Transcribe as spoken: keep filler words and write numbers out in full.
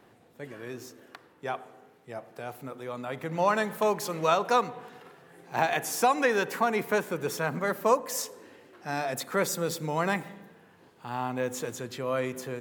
I think it is. Yep, yep, definitely on now. Good morning, folks, and welcome. Uh, it's Sunday, the twenty-fifth of December, folks. Uh, it's Christmas morning, and it's it's a joy to